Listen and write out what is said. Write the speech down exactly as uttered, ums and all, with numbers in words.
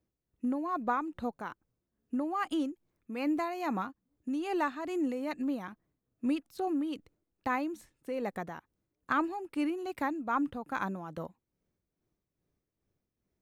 ᱱᱚᱣᱟ ᱵᱟᱢ ᱴᱷᱚᱠᱟ, ᱱᱚᱣᱟ ᱤᱧ ᱢᱮᱱ ᱫᱟᱲᱮᱭᱟᱢᱟ ᱱᱤᱭᱟᱹ ᱞᱟᱦᱟᱨᱮᱧ ᱞᱟᱹᱭᱟᱫ ᱢᱮᱭᱟ ᱢᱤᱫᱥᱚ ᱢᱤᱫ ᱴᱟᱭᱤᱢᱥ ᱥᱮᱞ ᱟᱠᱟᱫᱟ, ᱟᱢᱦᱚᱢ ᱠᱤᱨᱤᱧ ᱞᱮᱠᱷᱟᱱ ᱵᱟᱢ ᱴᱷᱚᱠᱟᱜᱼᱟ ᱱᱚᱣᱟ ᱫᱚ ᱾